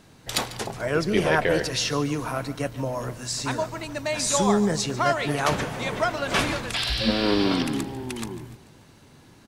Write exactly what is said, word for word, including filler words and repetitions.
I'll be happy like to show you how to get more of the serum. I'm opening the main as door. As soon as you Hurry. let me out of it. The adrenaline field is...